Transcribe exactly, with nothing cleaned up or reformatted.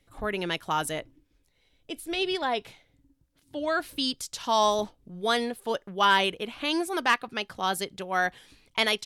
hoarding in my closet. It's maybe like four feet tall, one foot wide. It hangs on the back of my closet door, and I